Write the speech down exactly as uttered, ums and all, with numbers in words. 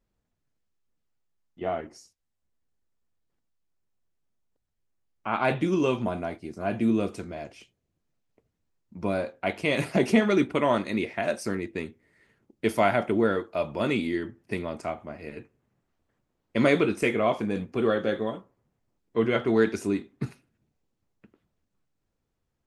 Yikes. I, I do love my Nikes and I do love to match, but I can't I can't really put on any hats or anything if I have to wear a bunny ear thing on top of my head. Am I able to take it off and then put it right back on? Or do I have to wear it to sleep?